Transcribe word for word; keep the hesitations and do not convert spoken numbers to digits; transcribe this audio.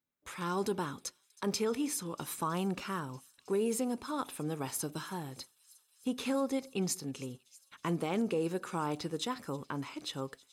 prowled about until he saw a fine cow grazing apart from the rest of the herd. He killed it instantly, and then gave a cry to the jackal and hedgehog